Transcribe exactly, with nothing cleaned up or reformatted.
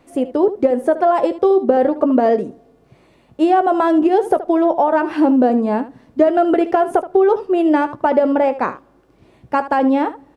situ dan setelah itu baru kembali. Ia memanggil sepuluh orang hambanya dan memberikan sepuluh mina kepada mereka. Katanya,